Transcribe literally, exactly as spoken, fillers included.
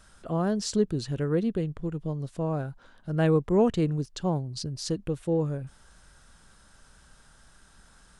Iron slippers had already been put upon the fire, and they were brought in with tongs and set before her.